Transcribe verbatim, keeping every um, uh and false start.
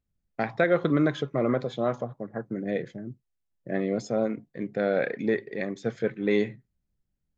هحتاج اخد منك شويه معلومات عشان اعرف احكم الحكم النهائي، فاهم؟ يعني مثلا انت ليه يعني مسافر ليه؟